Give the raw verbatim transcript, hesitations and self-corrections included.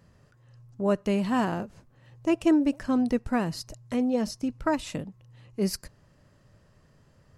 what they have, they can become depressed. And yes, depression is